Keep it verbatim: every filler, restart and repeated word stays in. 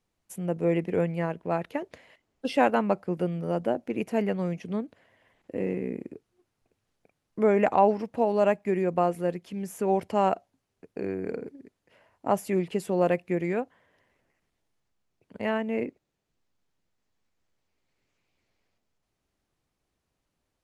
aslında böyle bir ön yargı varken dışarıdan bakıldığında da bir İtalyan oyuncunun e, böyle Avrupa olarak görüyor bazıları. Kimisi Orta e, Asya ülkesi olarak görüyor. Yani